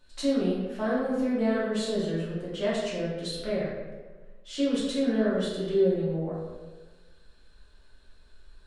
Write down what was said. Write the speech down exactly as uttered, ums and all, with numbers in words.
Timmy finally threw down her scissors with a gesture of despair. She was too nervous to do any more.